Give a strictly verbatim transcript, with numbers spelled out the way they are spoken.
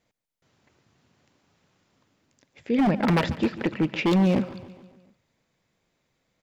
фильмы о морских приключениях